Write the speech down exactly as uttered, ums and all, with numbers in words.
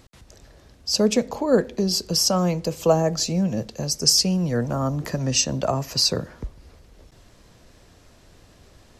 Sergeant Quirt is assigned to Flagg's unit as the senior non-commissioned officer.